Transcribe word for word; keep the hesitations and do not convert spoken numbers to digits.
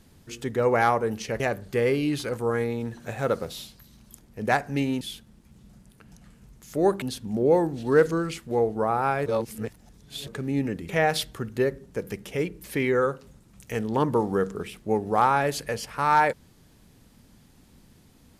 to go out and check. We have days of rain ahead of us, and that means four more rivers will rise of community. Forecasts predict that the Cape Fear and Lumber rivers will rise as high